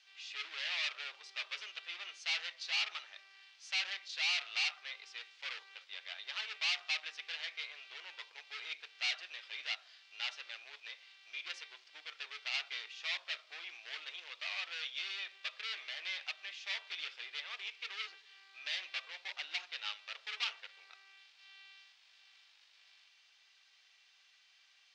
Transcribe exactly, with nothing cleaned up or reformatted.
शेरू है और उसका वजन तकरीबन साढ़े चार मन है। साढ़े चार लाख में इसे फरोख्त कर दिया गया। यहाँ ये बात काबिल जिक्र है कि इन दोनों बकरों को एक ताजिर ने खरीदा। नासिर महमूद ने मीडिया से गुफ्तगू करते हुए कहा कि शौक का कोई मोल नहीं होता और ये बकरे मैंने अपने शौक के लिए खरीदे हैं और ईद के रोज मैं इन बकरों को अल्लाह के नाम पर कुर्बान कर दूंगा।